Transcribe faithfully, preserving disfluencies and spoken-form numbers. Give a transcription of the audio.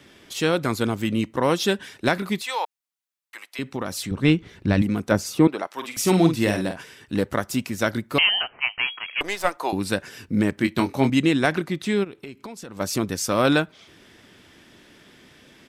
Dans un avenir proche, l'agriculture pour assurer l'alimentation de la production mondiale. Les pratiques agricoles sont mises en cause, mais peut-on combiner l'agriculture et conservation des sols?